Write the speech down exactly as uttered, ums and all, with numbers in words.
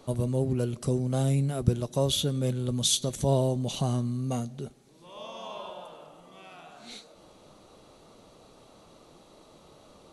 ومولى الكونين أبي القاسم المصطفى محمد.